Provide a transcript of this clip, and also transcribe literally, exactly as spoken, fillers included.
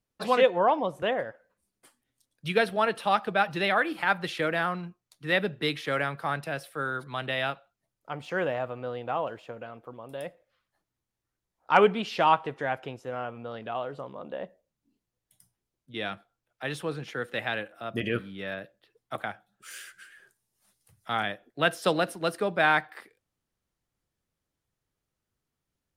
Oh, shit, we're almost there. Do you guys want to talk about, do they already have the showdown? Do they have a big showdown contest for Monday up? I'm sure they have a million dollar showdown for Monday. I would be shocked if DraftKings did not have a million dollars on Monday. Yeah. I just wasn't sure if they had it up they do. yet. Okay. All right. Let's, so let's, let's go back.